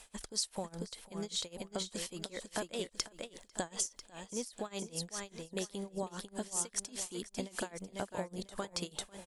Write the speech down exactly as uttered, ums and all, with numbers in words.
was formed in the shape of the figure of eight, thus, in its windings, making a walk of sixty feet in a garden of only twenty.